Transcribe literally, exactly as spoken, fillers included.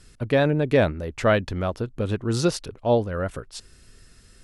Again and again they tried to melt it, but it resisted all their efforts.